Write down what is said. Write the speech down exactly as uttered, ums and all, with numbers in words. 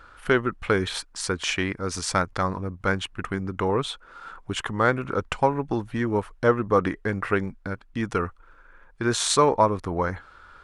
"Favorite place," said she, as they sat down on a bench between the doors, which commanded a tolerable view of everybody entering at either. "It is so out of the way."